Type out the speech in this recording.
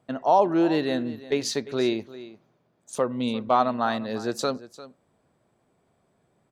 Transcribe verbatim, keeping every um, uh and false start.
and all rooted in basically, for me, bottom line is it's a